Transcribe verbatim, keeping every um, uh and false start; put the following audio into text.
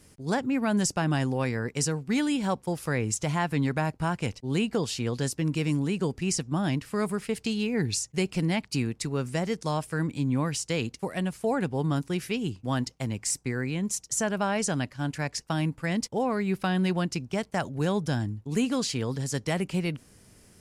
"Let me run this by my lawyer" is a really helpful phrase to have in your back pocket. Legal Shield has been giving legal peace of mind for over fifty years. They connect you to a vetted law firm in your state for an affordable monthly fee. Want an experienced set of eyes on a contract's fine print? Or you finally want to get that will done? Legal Shield has a dedicated